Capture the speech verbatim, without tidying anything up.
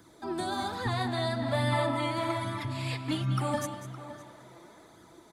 너 하나만을 믿고